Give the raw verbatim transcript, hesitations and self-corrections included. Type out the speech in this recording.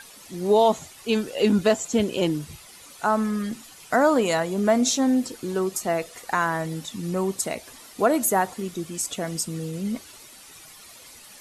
worth in investing in? Um, earlier you mentioned low tech and no tech. What exactly do these terms mean?